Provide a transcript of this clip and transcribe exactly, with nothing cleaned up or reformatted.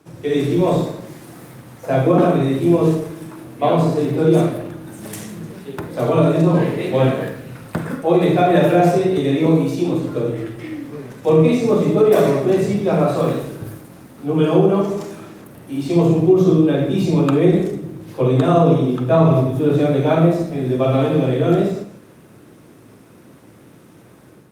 ¿Qué le dijimos? ¿Se acuerdan que le dijimos vamos a hacer historia? ¿Se acuerdan de eso? Bueno, hoy les cambio la frase y le digo que hicimos historia. ¿Por qué hicimos historia? Por tres simples razones. Número uno, hicimos un curso de un altísimo nivel, coordinado y dictado por el Instituto Nacional de Carnes en el departamento de Canelones.